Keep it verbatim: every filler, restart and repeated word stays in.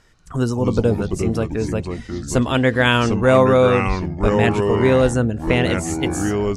There's a little there's bit a of it. Seems like there's like, like there's some like underground some railroad, underground but railroad, magical realism and fan. It's it's. Realism.